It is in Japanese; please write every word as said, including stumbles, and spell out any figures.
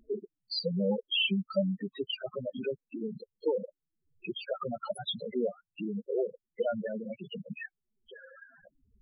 その瞬間で的確な色っていうのと、的確な形のルアーっていうのを選んであげなきゃいけないんです。